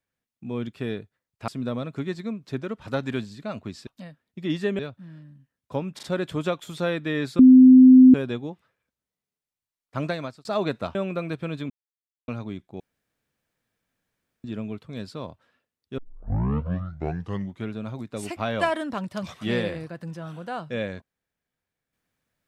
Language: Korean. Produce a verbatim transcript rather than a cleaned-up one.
뭐 이렇게 닿습니다만은 그게 지금 제대로 받아들여지지가 않고 있어요. 네. 이게 이재명 음. 검찰의 조작 수사에 대해서 해야 되고 당당히 맞서 싸우겠다. 이재명 당대표는 지금 하고 있고 이런 걸 통해서 방탄국회를 저는 하고 있다고 색다른 봐요. 색다른 방탄국회가 예. 등장한 거다. 예.